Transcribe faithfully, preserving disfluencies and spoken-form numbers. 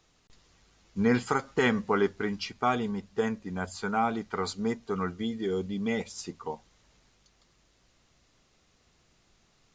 Nel frattempo le principali emittenti nazionali trasmettono il video di Messico.